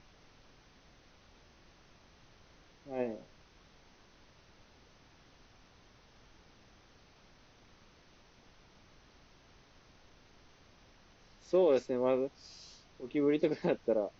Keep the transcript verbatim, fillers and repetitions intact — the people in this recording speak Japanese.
はい。そうですね。まず、ゴキブリとかだったら、